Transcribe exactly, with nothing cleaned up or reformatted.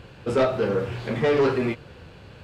up there and handle it in the